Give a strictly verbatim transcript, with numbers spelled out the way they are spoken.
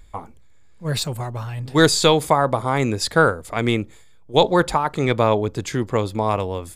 on. We're so far behind. We're so far behind this curve. I mean, what we're talking about with the True Pros model of